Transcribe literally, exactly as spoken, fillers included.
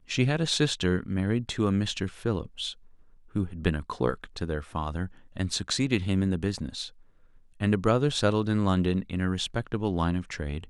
She had a sister married to a Mister Phillips, who had been a clerk to their father and succeeded him in the business, and a brother settled in London in a respectable line of trade,